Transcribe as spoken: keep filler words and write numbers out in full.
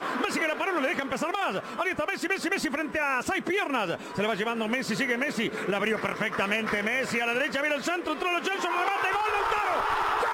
Messi que la paró, no le deja empezar más. Ahí está Messi, Messi, Messi frente a seis piernas. Se le va llevando Messi, sigue Messi. La abrió perfectamente Messi. A la derecha viene el centro, entró la chance, remate, gol, Lautaro.